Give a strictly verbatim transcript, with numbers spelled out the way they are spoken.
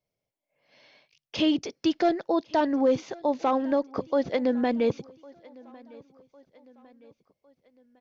Ceid digon o danwydd o fawnog oedd yn y mynydd.